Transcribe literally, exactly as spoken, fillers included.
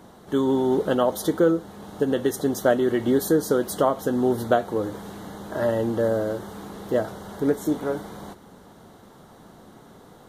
to an obstacle, then the distance value reduces, so it stops and moves backward. And uh, yeah, so let's see it run.